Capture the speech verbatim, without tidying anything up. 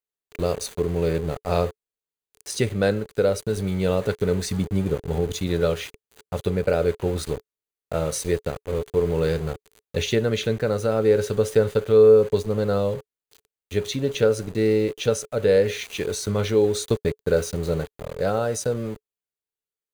z Formule jedna. A z těch men, která jsme zmínila, tak to nemusí být nikdo. Mohou přijít další. A v tom je právě kouzlo světa Formule jedna. Ještě jedna myšlenka na závěr. Sebastian Vettel poznamenal, že přijde čas, kdy čas a déšť smažou stopy, které jsem zanechal. Já jsem